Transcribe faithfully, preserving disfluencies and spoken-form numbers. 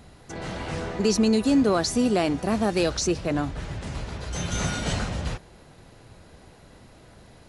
disminuyendo así la entrada de oxígeno.